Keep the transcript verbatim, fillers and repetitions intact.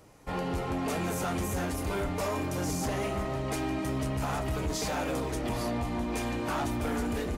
When the sun sets, we're both the same. Half in the shadows, half burned in